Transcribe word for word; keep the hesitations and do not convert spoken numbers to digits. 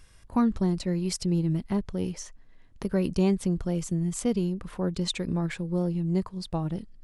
Cornplanter used to meet him at Epply's, the great dancing place in the city, before District Marshal William Nichols bought it.